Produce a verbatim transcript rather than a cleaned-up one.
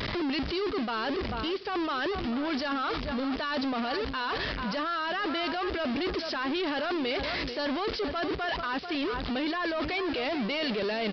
मृत्यु के बाद ई सम्मान नूरजहां, मुमताज महल आ जहांआरा बेगम प्रभृत शाही हरम में सर्वोच्च पद पर आसीन महिला लोकनि के देल गेलनि।